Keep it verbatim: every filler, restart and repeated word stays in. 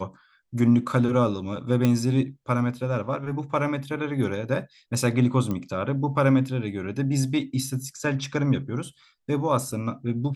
günlük kalori alımı ve benzeri parametreler var ve bu parametrelere göre de mesela glikoz miktarı bu parametrelere göre de biz bir istatistiksel çıkarım yapıyoruz ve bu aslında ve bu